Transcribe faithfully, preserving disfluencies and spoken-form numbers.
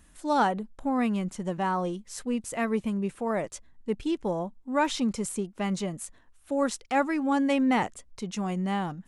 Flood, pouring into the valley, sweeps everything before it. The people, rushing to seek vengeance, forced everyone they met to join them.